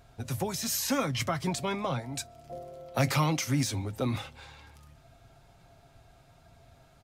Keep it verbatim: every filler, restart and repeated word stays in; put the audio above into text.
The voices surge back into my mind. I can't reason with them.